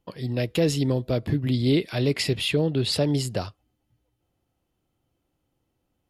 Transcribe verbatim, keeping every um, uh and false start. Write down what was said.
Il n'a quasiment pas publié à l'exception de Samizdat.